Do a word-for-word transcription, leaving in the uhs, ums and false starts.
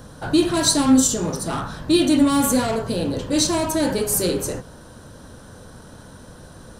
bir haşlanmış yumurta, bir dilim az yağlı peynir, beş altı adet zeytin.